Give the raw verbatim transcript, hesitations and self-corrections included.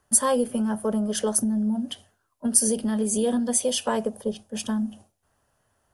Zeigefinger vor den geschlossenen Mund, um zu signalisieren, dass hier Schweigepflicht bestand.